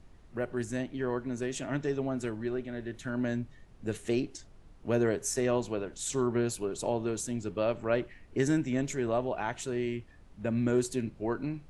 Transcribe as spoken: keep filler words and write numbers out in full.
represent your organization? Aren't they the ones that are really going to determine the fate, whether it's sales, whether it's service, whether it's all those things above, right? Isn't the entry level actually the most important